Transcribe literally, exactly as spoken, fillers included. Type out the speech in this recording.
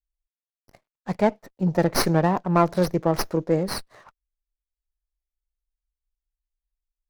Aquest interaccionarà amb altres dipols propers